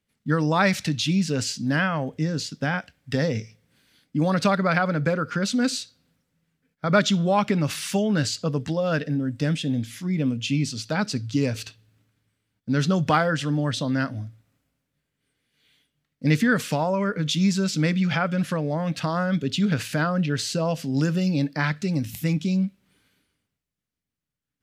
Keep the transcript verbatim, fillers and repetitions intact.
Your life to Jesus now is that day. You want to talk about having a better Christmas? How about you walk in the fullness of the blood and redemption and freedom of Jesus? That's a gift. And there's no buyer's remorse on that one. And if you're a follower of Jesus, maybe you have been for a long time, but you have found yourself living and acting and thinking